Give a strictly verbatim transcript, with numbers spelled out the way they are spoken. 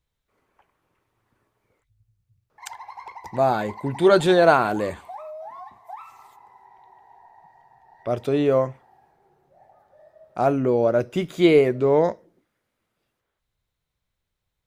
Vai, cultura generale. Parto io? Allora, ti chiedo